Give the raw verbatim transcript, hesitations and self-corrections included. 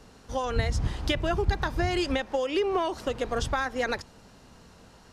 αγώνες και που έχουν καταφέρει με πολύ μόχθο και προσπάθεια να